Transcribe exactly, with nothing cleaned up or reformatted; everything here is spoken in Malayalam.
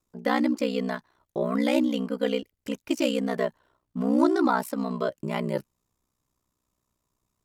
വാഗ്ദാനം ചെയ്യുന്ന ഓൺലൈൻ ലിങ്കുകളിൽ ക്ലിക്ക് ചെയ്യുന്നത് മൂന്ന് മാസം മുമ്പ് ഞാൻ നിർ